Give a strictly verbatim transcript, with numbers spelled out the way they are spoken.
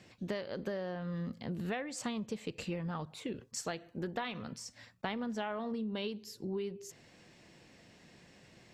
the the um, very scientific here now too. It's like the diamonds. Diamonds are only made with